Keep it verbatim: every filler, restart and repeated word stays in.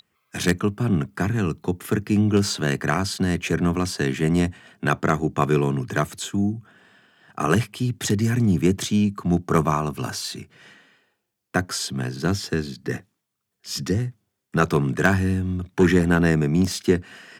řekl pan Karel Kopfrkingl své krásné černovlasé ženě na prahu pavilonu dravců a lehký předjarní větřík mu provál vlasy. Tak jsme zase zde. Zde, na tom drahém, požehnaném místě,